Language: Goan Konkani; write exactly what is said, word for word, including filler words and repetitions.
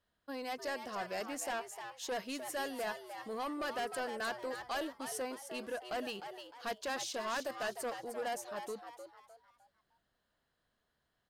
म्हयन्याच्या धाव्या दिसा शहीद जाल्ल्या मुहम्मदाचो नातू अल हुसैन इब्न अली हाच्या शहादताचो उगडास हातूंत